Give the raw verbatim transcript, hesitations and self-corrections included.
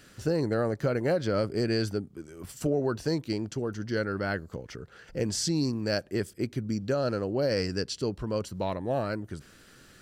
thing they're on the cutting edge of. It is the forward thinking towards regenerative agriculture and seeing that if it could be done in a way that still promotes the bottom line, because